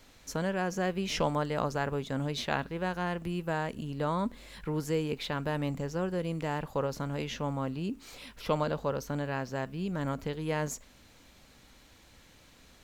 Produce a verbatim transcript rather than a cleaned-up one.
سان رضوی شمال آذربایجان‌های شرقی و غربی و ایلام. روز یکشنبه هم انتظار داریم در خراسان‌های شمالی، شمال خراسان رضوی، مناطقی از